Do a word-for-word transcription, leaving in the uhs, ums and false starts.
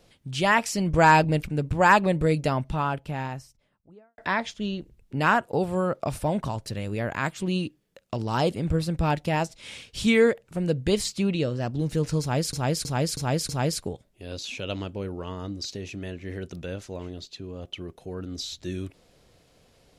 Jackson Bragman from the Bragman Breakdown Podcast. We are actually not over a phone call today. We are actually a live in-person podcast here from the Biff Studios at Bloomfield Hills High School. High, high, high, high school. Yes, shout out my boy Ron, the station manager here at the Biff, allowing us to uh, to record in the stew.